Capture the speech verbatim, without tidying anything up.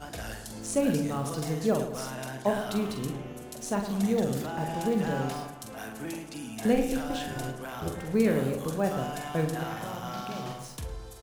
Sailing masters of yachts, off duty, sat and yawned at the windows. Lazy fishermen looked wearily at the weather over the